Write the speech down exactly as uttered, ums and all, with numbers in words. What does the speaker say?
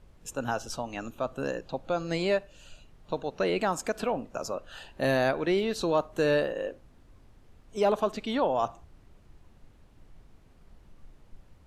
den här säsongen, för att eh, toppen är topp åtta är ganska trångt alltså. Eh, och det är ju så att eh, i alla fall tycker jag att